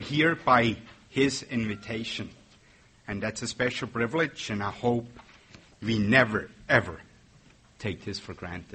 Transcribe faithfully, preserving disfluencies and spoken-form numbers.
here by his invitation. And that's a special privilege, and I hope we never, ever take this for granted.